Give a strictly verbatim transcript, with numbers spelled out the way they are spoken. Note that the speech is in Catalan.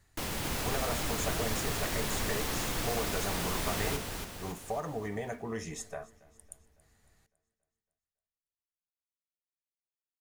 Una de les conseqüències d'aquests fets fou el desenvolupament d'un fort moviment ecologista.